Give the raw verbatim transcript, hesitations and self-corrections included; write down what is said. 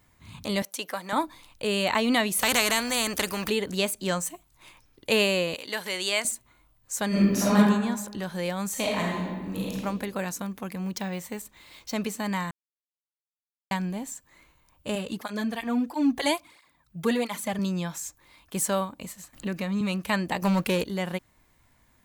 en los chicos, ¿no? Eh, hay una bisagra grande entre cumplir diez y once. Eh, los de diez son, son más niños, los de once a mí me rompe el corazón porque muchas veces ya empiezan a grandes eh, y cuando entran a un cumple vuelven a ser niños, que eso, eso es lo que a mí me encanta, como que le re-